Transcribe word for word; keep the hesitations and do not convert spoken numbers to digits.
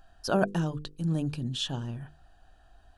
are out in Lincolnshire.